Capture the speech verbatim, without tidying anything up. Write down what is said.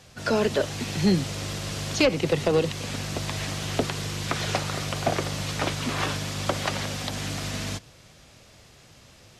D'accordo. Mm. Siediti, per favore.